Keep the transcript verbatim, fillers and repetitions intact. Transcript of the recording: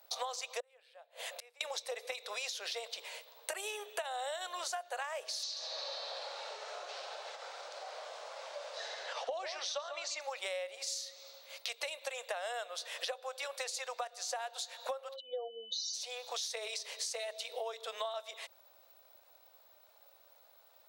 Nós, igreja, devíamos ter feito isso, gente, trinta anos atrás. Hoje os homens e mulheres que têm trinta anos já podiam ter sido batizados quando tinham uns cinco, seis, sete, oito, nove...